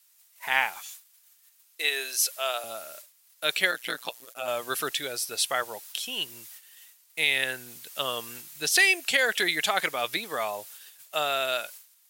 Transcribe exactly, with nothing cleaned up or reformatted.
half is uh, a character called, uh, referred to as the Spiral King. And um, the same character you're talking about, Vibral, uh,